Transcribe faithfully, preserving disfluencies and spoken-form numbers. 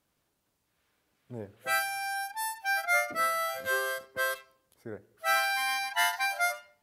네. Si re.